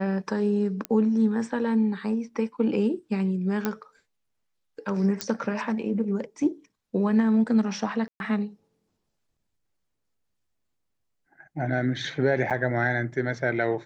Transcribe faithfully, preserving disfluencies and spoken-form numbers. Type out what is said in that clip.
آه طيب قولي مثلا عايز تاكل ايه، يعني دماغك او نفسك رايحة لايه دلوقتي، وانا ممكن ارشح لك محل. انا مش في بالي حاجه معينه. انت مثلا لو